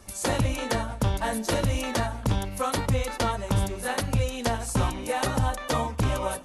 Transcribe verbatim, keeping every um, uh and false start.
Selena, Angelina, front page, Monex, News and Gleaner. Some girl hot, don't care what